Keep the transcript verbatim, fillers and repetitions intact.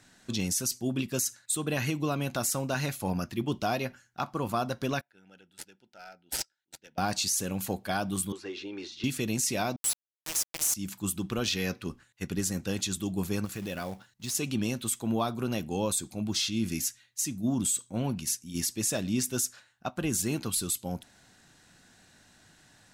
audiências públicas sobre a regulamentação da reforma tributária aprovada pela Câmara dos Deputados. Os debates serão focados nos regimes diferenciados específicos do projeto. Representantes do governo federal de segmentos como agronegócio, combustíveis, seguros, O N Gs e especialistas apresentam seus pontos